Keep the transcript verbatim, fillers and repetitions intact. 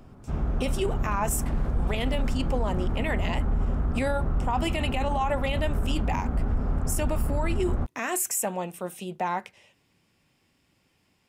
If you ask random people on the internet, you're probably going to get a lot of random feedback. So before you ask someone for feedback,